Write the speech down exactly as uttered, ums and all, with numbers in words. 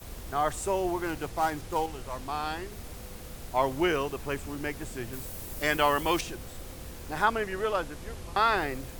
Now our soul, we're going to define soul as our mind, our will, the place where we make decisions, and our emotions. Now how many of you realize if your mind